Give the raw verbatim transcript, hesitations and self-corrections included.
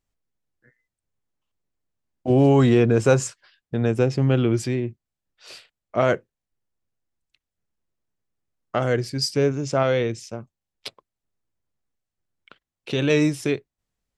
Uy, en esas, en esas sí me lucí. A ver, a ver si usted sabe esa. ¿Qué le dice?